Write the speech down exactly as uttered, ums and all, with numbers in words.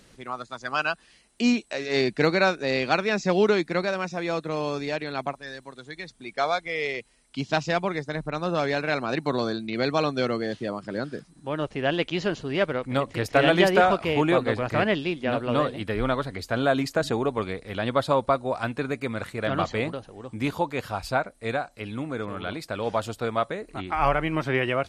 firmado esta semana. Y eh, creo que era de Guardian seguro, y creo que además había otro diario en la parte de Deportes Hoy que explicaba que quizás sea porque están esperando todavía el Real Madrid por lo del nivel Balón de Oro que decía Evangelio antes. Bueno, Zidane le quiso en su día, pero no, que está en la lista, que Julio, cuando, que, cuando que estaba en el Lille ya no, habló no, de él, ¿eh? Y te digo una cosa, que está en la lista seguro porque el año pasado Paco, antes de que emergiera no, Mbappé, no, seguro, seguro. dijo que Hazard era el número uno seguro. en la lista. Luego pasó esto de Mbappé y... Ahora mismo sería llevar